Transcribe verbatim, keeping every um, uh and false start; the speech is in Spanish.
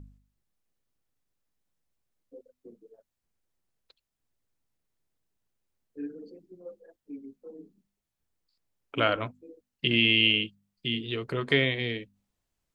Claro. Y, y yo creo que